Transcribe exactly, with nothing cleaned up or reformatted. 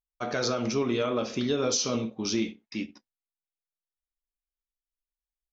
Va casar amb Júlia, la filla de son cosí, Tit.